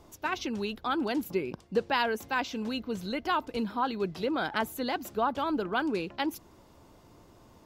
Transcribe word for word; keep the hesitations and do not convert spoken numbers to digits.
Fashion Week on Wednesday. The Paris Fashion Week was lit up in Hollywood glimmer as celebs got on the runway and